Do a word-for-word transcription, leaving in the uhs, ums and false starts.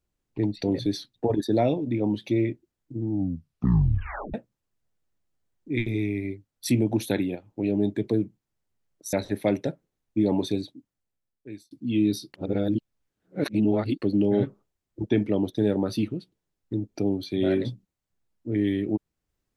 Sí. Entonces, por ese lado, digamos que mm, eh, sí me gustaría. Obviamente, pues se hace falta, digamos, es, es- y es adrenalina y no ágil, pues no Ah, contemplamos tener más hijos. Entonces, vale. eh,